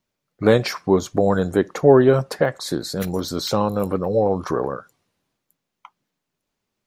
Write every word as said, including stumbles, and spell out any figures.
Lynch was born in Victoria, Texas, and was the son of an oil driller.